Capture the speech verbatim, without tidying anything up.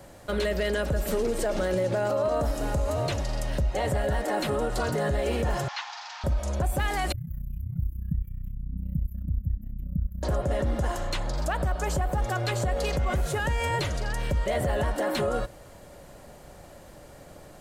I'm living off the fruits of my labor. Oh, there's a lot of fruit from your labor. November, fuck a pressure, fuck a pressure, keep on trying. There's a lot of fruit.